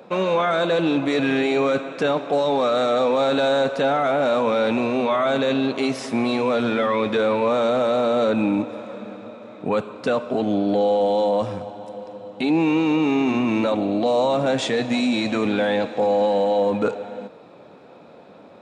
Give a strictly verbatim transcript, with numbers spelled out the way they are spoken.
على البر والتقوى ولا تعاونوا على الإثم والعدوان واتقوا الله إن الله شديد العقاب.